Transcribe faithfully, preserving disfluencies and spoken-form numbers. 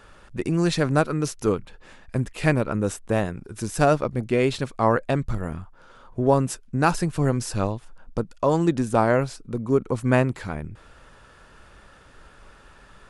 The English have not understood, and cannot understand, the self-abnegation of our emperor, who wants nothing for himself, but only desires the good of mankind.